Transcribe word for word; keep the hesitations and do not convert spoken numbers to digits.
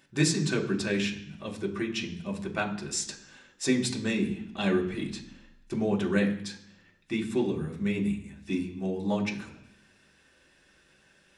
This interpretation of the preaching of the Baptist seems to me, I repeat, the more direct, the fuller of meaning, the more logical.